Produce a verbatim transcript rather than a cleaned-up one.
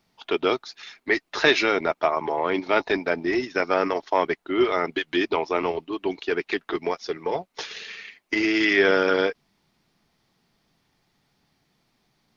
orthodoxe, mais très jeunes apparemment, hein, une vingtaine d'années. Ils avaient un enfant avec eux, un bébé dans un landau, donc il y avait quelques mois seulement. Et euh,